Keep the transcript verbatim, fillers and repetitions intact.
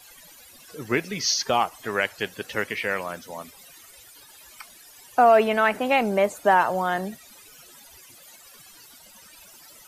Ridley Scott directed the Turkish Airlines one. Oh, you know, I think I missed that one.